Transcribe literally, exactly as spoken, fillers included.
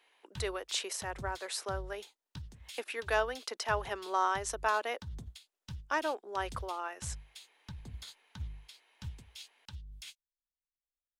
do it," she said rather slowly. "If you're going to tell him lies about it, I don't like lies."